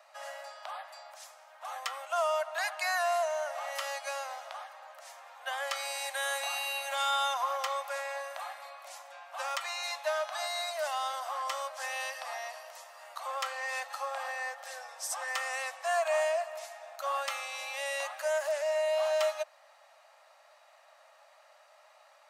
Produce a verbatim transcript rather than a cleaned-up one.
लौट के आएगा नई नई राहों में, दबी दबी आहों में, खोए खोए दिल से तेरे कोई ये कहेगा।